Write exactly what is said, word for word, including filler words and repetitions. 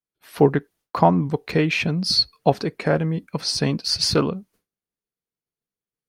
for the Convocations of the Academy of Saint Cecilia.